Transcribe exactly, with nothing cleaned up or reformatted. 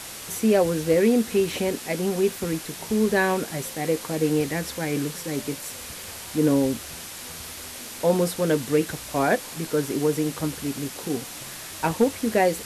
See, I was very impatient. I didn't wait for it to cool down. I started cutting it. That's why it looks like it's, you know, almost want to break apart because it wasn't completely cool. I hope you guys